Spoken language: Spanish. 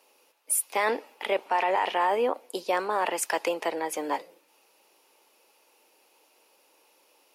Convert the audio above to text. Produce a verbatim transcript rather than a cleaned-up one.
Stan repara la radio y llama a Rescate Internacional.